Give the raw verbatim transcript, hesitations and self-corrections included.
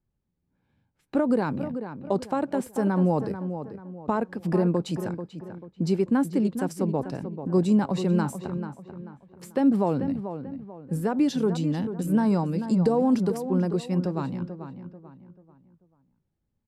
W programie Otwarta scena młodych. Park w Grębocicach. dziewiętnastego lipca w sobotę, godzina osiemnasta. Wstęp wolny. Zabierz rodzinę, znajomych i dołącz do wspólnego świętowania.